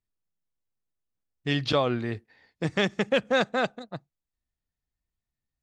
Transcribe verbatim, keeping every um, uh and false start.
Il jolly.